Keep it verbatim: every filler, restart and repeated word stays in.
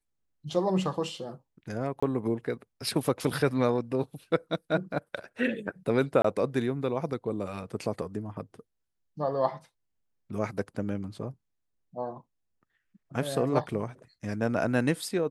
ان شاء الله مش هخش يعني. يا كله بيقول كده، اشوفك في الخدمة يا ودو. طب انت هتقضي اليوم ده لوحدك ولا هتطلع تقضيه مع حد؟ لا لوحدي. لوحدك تماما صح؟ اه. نفسي آه، اقول لك لوحدي. لوحدي، يعني انا انا نفسي